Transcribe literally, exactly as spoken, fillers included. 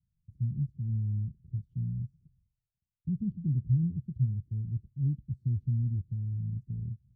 some Instagram questions. Do you think you can become a photographer without a social media following these days?